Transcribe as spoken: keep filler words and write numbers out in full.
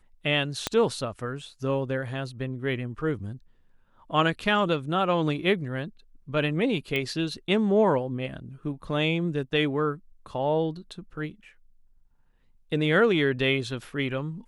and still suffers, though there has been great improvement, on account of not only ignorant, but in many cases immoral men who claim that they were called to preach. In the earlier days of freedom,